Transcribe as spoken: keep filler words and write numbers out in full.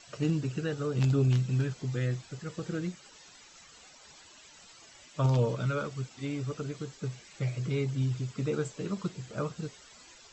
ترند كده اللي هو اندومي اندومي في كوبايات، فاكر الفترة دي؟ اه انا بقى كنت ايه الفترة دي، كنت في اعدادي في ابتدائي، بس تقريبا كنت في اواخر